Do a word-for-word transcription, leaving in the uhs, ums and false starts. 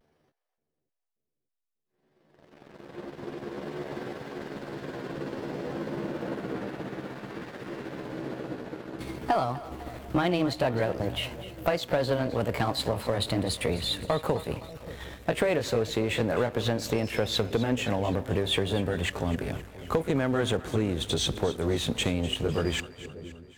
Hello, my name is Doug Routledge, Vice President with the Council of Forest Industries, or COFI, a trade association that represents the interests of dimensional lumber producers in British Columbia. COFI members are pleased to support the recent change to the British